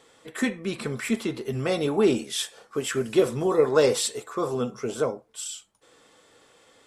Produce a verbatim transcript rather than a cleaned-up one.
It could be computed in many ways, which would give more or less equivalent results.